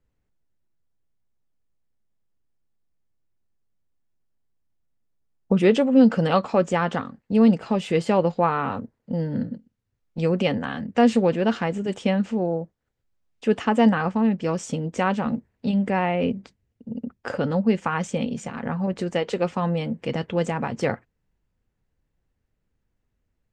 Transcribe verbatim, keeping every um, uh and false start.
我觉得这部分可能要靠家长，因为你靠学校的话，嗯，有点难。但是我觉得孩子的天赋，就他在哪个方面比较行，家长应该嗯可能会发现一下，然后就在这个方面给他多加把劲儿。